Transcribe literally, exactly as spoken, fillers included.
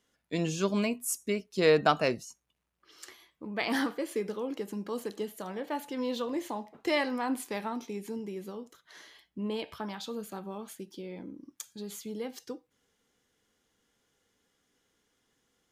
Une journée typique euh, dans ta vie. Ben, en fait, c'est drôle que tu me poses cette question-là parce que mes journées sont tellement différentes les unes des autres. Mais première chose à savoir, c'est que hum, je suis lève-tôt.